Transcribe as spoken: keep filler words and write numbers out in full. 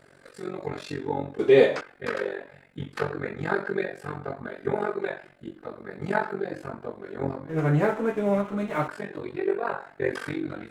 普通のこの四分音符で、えー、いっぱくめ、にはくめ、さんぱくめ、よんはくめ、いっぱくめ、にはくめ、さんぱくめ、よんはくめ。だからにはくめとよんはくめにアクセントを入れれば、えー、スイングのリ